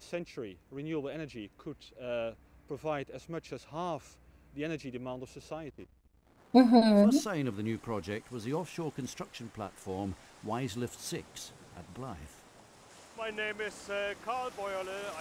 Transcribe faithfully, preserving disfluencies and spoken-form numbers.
century, renewable energy could uh, provide as much as half the energy demand of society. Mm-hmm. The first sign of the new project was the offshore construction platform Wiselift six at Blyth. My name is uh, Carl Boyerle.